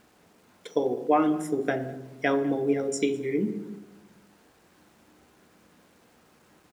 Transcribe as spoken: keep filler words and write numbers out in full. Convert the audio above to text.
銅灣附近有無幼稚園？